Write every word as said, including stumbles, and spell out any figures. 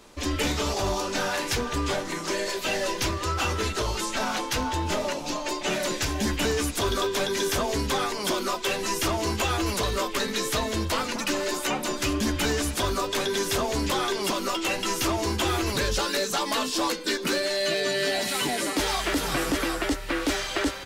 We go all night, when we raving, and we don't stop, no way. The place turn up when the sound bang, turn up when the sound bang, turn up when the sound bang the place. The place turn up when the sound bang, turn up when the sound bang. Nation is a mash up the place.